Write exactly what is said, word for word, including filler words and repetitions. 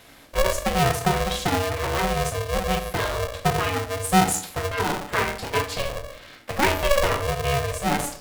This video is going to show you how I use the U V film to bio resist for metal prior to etching. The great thing about U V resist